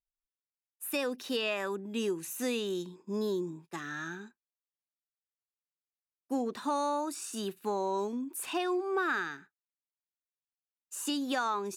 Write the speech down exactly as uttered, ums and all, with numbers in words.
小橋流水人家，故土時風臭馬，夕陽